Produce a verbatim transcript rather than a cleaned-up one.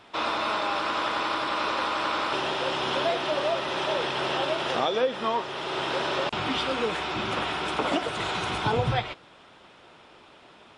Hij leeft nog. Hij is nog. Hij loopt weg.